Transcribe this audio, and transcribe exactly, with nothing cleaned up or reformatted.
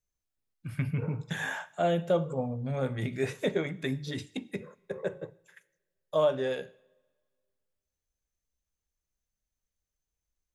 Ai, tá bom, meu amiga, eu entendi. Olha,